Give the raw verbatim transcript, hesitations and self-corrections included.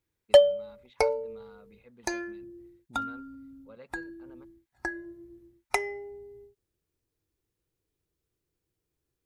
ما فيش حد ما بيحبش باتمان، تمام، ولكن انا